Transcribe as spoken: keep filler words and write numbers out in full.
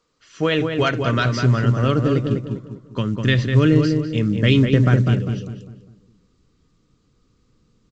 Fue el cuarto máximo anotador del equipo, con tres goles en veinte partidos.